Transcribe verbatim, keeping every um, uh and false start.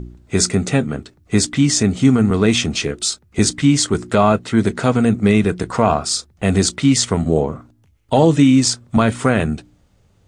his contentment, his peace in human relationships, his peace with God through the covenant made at the cross, and his peace from war. All these, my friend,